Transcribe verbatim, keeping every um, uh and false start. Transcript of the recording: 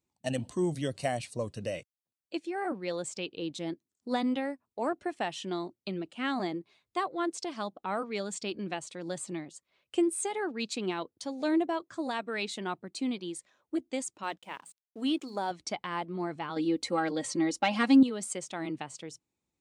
and improve your cash flow today. If you're a real estate agent, lender, or professional in McAllen that wants to help our real estate investor listeners, consider reaching out to learn about collaboration opportunities with this podcast. We'd love to add more value to our listeners by having you assist our investors